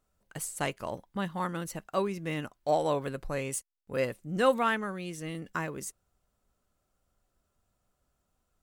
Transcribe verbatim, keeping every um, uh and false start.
a cycle. My hormones have always been all over the place with no rhyme or reason. I was